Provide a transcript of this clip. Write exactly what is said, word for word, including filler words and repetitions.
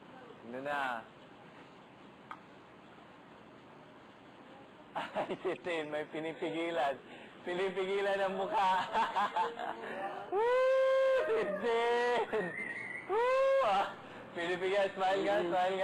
Nuna. Ay, si Tin, may pinipigilan. Pinipigilan ang mukha. Woo! Si Tin! Woo! Pinipigilan. Smile ka, smile ka.